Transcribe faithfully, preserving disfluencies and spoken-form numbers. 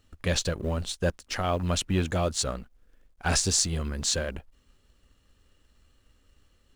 guessed at once that the child must be his godson, asked to see him, and said,